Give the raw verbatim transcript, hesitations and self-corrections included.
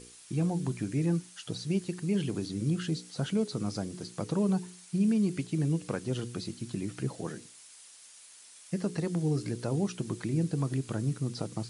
Я мог быть уверен, что Светик, вежливо извинившись, сошлется на занятость патрона и не менее пяти минут продержит посетителей в прихожей. Это требовалось для того, чтобы клиенты могли проникнуться атмосферой